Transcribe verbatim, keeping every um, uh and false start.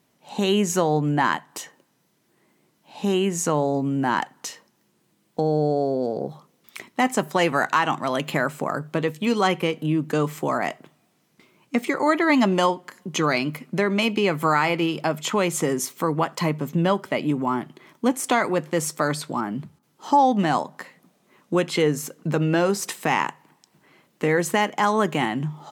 hazelnut, hazelnut, oh. That's a flavor I don't really care for, but if you like it, you go for it. If you're ordering a milk drink, there may be a variety of choices for what type of milk that you want. Let's start with this first one. Whole milk, which is the most fat. There's that L again,